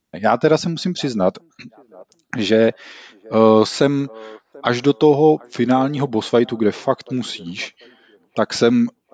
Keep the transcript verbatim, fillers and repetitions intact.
Já teda se musím přiznat, že uh, jsem až do toho finálního boss fightu, kde fakt musíš, tak jsem